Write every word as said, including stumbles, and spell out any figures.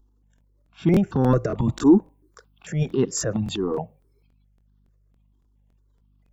three four two two, three eight seven zero.